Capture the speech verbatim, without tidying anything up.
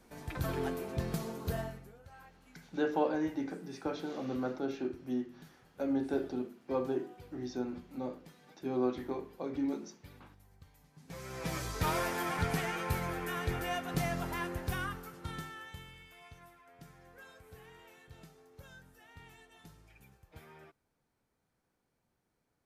Therefore, any discussion on the matter should be admitted to the public reason, not theological arguments.